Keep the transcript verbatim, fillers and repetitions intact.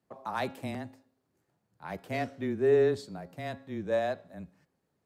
I can't. I can't do this and I can't do that. And